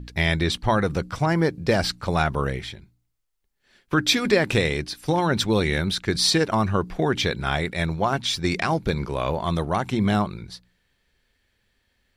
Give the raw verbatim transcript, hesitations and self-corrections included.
and is part of the Climate Desk collaboration. For two decades, Florence Williams could sit on her porch at night and watch the alpenglow on the Rocky Mountains.